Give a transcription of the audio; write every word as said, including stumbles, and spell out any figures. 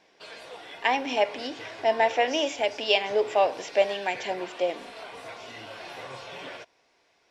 I'm happy when my family is happy and I look forward to spending my time with them